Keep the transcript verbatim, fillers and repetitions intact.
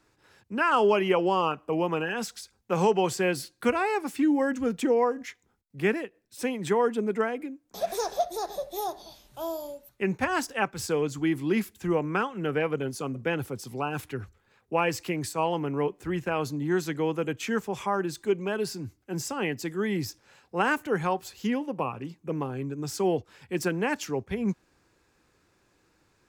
"Now what do you want?" the woman asks. The hobo says, "Could I have a few words with George?" Get it? Saint George and the Dragon? In past episodes, we've leafed through a mountain of evidence on the benefits of laughter. Wise King Solomon wrote three thousand years ago that a cheerful heart is good medicine, and science agrees. Laughter helps heal the body, the mind, and the soul. It's a natural pain